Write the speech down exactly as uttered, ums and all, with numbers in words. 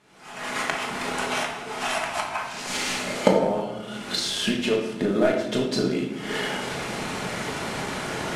or switch off the light totally.